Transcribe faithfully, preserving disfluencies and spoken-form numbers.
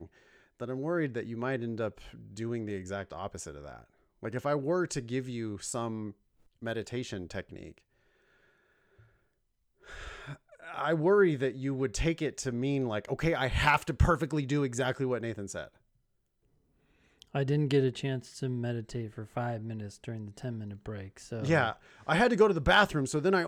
that I'm worried that you might end up doing the exact opposite of that. Like if I were to give you some meditation technique, I worry that you would take it to mean like, okay, I have to perfectly do exactly what Nathan said. I didn't get a chance to meditate for five minutes during the ten minute break. So yeah, I had to go to the bathroom. So then I